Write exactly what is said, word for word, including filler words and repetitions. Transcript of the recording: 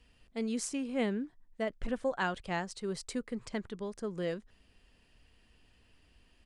And you see him, that pitiful outcast who is too contemptible to live,